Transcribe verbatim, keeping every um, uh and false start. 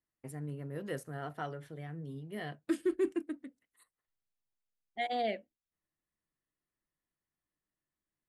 Mas, amiga, meu Deus, quando ela falou, eu falei, amiga. É,